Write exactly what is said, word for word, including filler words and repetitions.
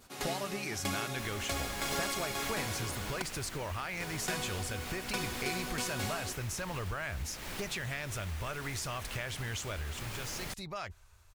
Quality is non-negotiable. That's why Quince is the place to score high-end essentials at fifty to eighty percent less than similar brands. Get your hands on buttery soft cashmere sweaters from just sixty bucks.